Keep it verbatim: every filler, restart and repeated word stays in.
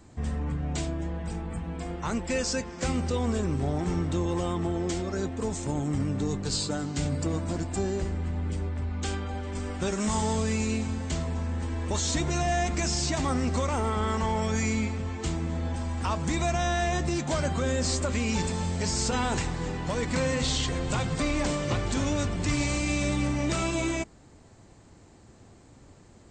Anche se canto nel mondo l'amore profondo che sento per te, per noi, possibile che siamo ancora noi a vivere di cuore questa vita che sale, poi cresce, va via, ma tu dimmi.